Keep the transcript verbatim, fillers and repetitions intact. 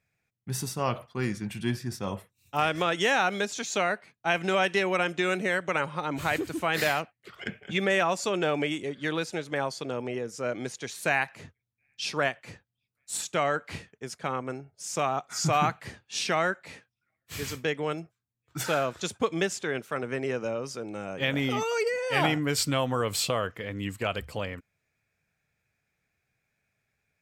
Mister Sark, please introduce yourself. I'm uh, yeah, I'm Mister Sark. I have no idea what I'm doing here, but I'm I'm hyped to find out. You may also know me. Your listeners may also know me as uh, Mister Sack, Shrek, Stark is common. So- Sock, Shark is a big one. So just put Mister in front of any of those, and uh, any like, oh yeah, any misnomer of Sark, and you've got it claimed.